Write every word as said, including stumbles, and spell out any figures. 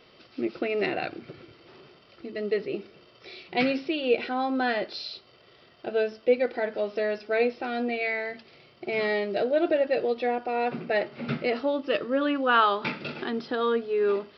Let me clean that up. We've been busy. And you see how much of those bigger particles, there's rice on there, and a little bit of it will drop off, but it holds it really well until you